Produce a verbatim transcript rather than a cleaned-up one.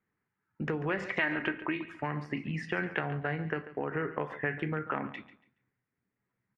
The West Canada Creek forms the eastern town line, the border of Herkimer County.